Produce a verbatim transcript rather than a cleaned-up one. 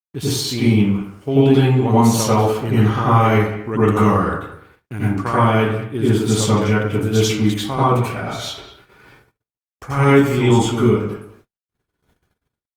esteem, holding oneself in high regard, and pride is the subject of this week's podcast. Pride feels good.